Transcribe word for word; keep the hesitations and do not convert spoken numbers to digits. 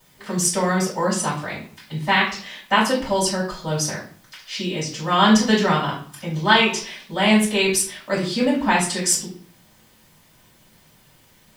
from storms or suffering. In fact, that's what pulls her closer. She is drawn to the drama in light, landscapes, or the human quest to explore